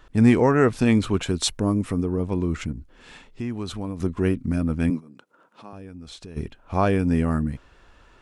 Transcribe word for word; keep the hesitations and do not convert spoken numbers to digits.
In the order of things which had sprung from the Revolution, he was one of the great men of England, high in the state, high in the army.